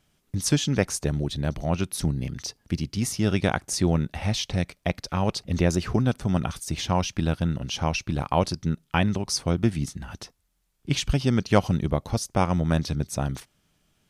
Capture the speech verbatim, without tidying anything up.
Inzwischen wächst der Mut in der Branche zunehmend, wie die diesjährige Aktion Hashtag Act Out, in der sich hundertfünfundachtzig Schauspielerinnen und Schauspieler outeten, eindrucksvoll bewiesen hat. Ich spreche mit Jochen über kostbare Momente mit seinem